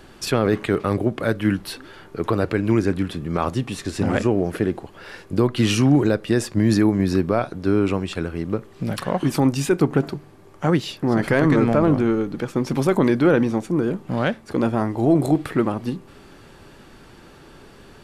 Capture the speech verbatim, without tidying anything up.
avec un groupe adulte euh, qu'on appelle nous les adultes du mardi puisque c'est ouais. le jour où on fait les cours. Donc ils jouent la pièce Muséo Muséba de Jean-Michel Ribes. D'accord. Ils sont dix-sept au plateau. Ah oui, on a quand même pas, pas mal de, de personnes. C'est pour ça qu'on est deux à la mise en scène d'ailleurs. Ouais. Parce qu'on avait un gros groupe le mardi.